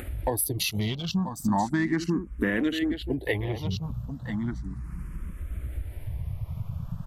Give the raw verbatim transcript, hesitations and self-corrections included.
aus dem Schwedischen, aus dem Norwegischen, Dänischen und Englischen. und Englischen.